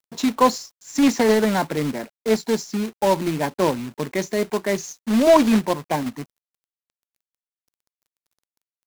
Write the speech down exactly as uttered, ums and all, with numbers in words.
chicos, sí se deben aprender. Esto es sí obligatorio, porque esta época es muy importante.